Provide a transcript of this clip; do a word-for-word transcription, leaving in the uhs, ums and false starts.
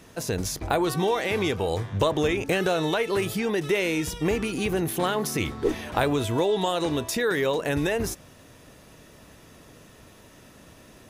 Essence, I was more amiable, bubbly, and on lightly humid days, maybe even flouncy. I was role model material and then